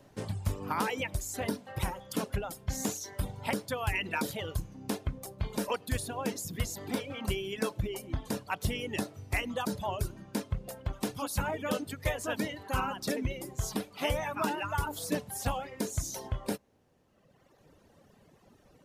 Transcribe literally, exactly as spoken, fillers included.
Ajax and Patroklos, Hector and Achille, Odysseus with Penelope, Athene and Apollo, Poseidon together with Artemis, Hera loves at Zeus.